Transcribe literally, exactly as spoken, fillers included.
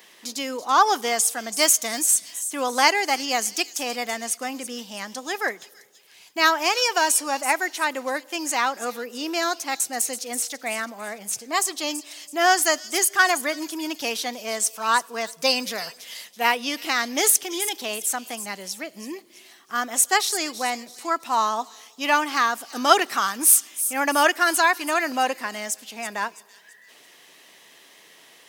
to do all of this from a distance through a letter that he has dictated and is going to be hand-delivered. Now, any of us who have ever tried to work things out over email, text message, Instagram, or instant messaging knows that this kind of written communication is fraught with danger, that you can miscommunicate something that is written, um, especially when, poor Paul, you don't have emoticons. You know what emoticons are? If you know what an emoticon is, put your hand up.